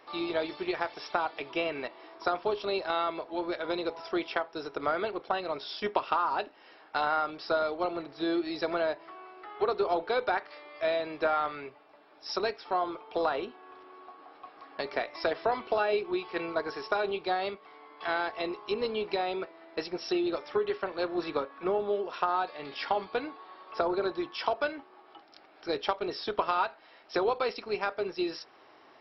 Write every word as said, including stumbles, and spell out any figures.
you, you know, you pretty have to start again. So unfortunately, um, well, I've only got the three chapters at the moment. We're playing it on super hard. Um, so what I'm going to do is I'm going to, what I'll do, I'll go back and um, select from play. Okay, so from play we can, like I said, start a new game, uh, and in the new game, as you can see, we've got three different levels. You've got normal, hard, and chompin'. So we're going to do choppin'. So choppin' is super hard. So what basically happens is,